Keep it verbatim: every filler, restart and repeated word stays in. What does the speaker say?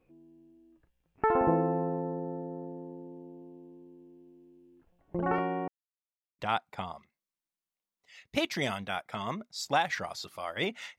Dot com. Patreon.com slash Raw Safari